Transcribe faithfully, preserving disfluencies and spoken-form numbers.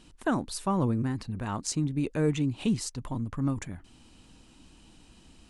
Phelps, following Manton about, seemed to be urging haste upon the promoter.